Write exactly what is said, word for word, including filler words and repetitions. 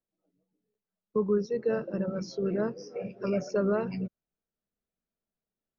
Vuguziga arabasura abasaba